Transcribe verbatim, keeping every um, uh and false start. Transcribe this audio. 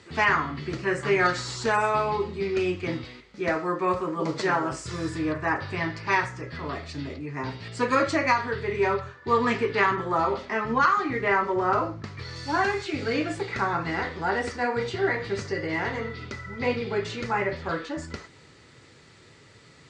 found because they are so unique, and yeah, we're both a little jealous, Swoozie, of that fantastic collection that you have. So go check out her video. We'll link it down below. And while you're down below, why don't you leave us a comment, let us know what you're interested in and maybe what you might have purchased.